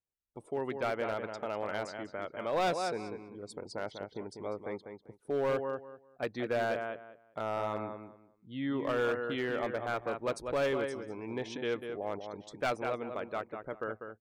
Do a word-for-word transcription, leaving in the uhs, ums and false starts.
Before we dive in, I have a ton I want to ask you about M L S and U S Men's National Team and some other things. Before I do that, um, you are here on behalf of Let's Play, which is an initiative launched in two thousand eleven by Doctor Pepper